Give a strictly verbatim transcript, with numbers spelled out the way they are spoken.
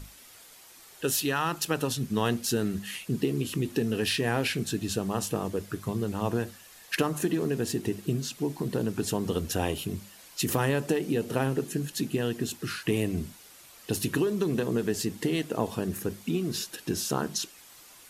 Das Jahr zweitausendneunzehn, in dem ich mit den Recherchen zu dieser Masterarbeit begonnen habe, stand für die Universität Innsbruck unter einem besonderen Zeichen. Sie feierte ihr dreihundertfünfzigjähriges Bestehen. Dass die Gründung der Universität auch ein Verdienst des Salzburger